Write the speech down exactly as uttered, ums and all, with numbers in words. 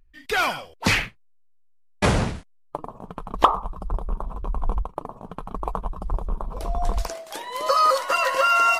Go!